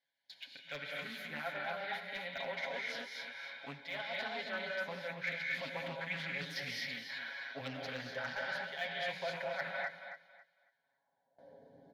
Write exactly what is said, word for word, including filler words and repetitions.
glaube ich, fünf Jahre in Auschwitz. Und der hatte mir dann von der Geschichte von Otto Küchel erzählt. Und äh, da hat es mich eigentlich sofort gepackt.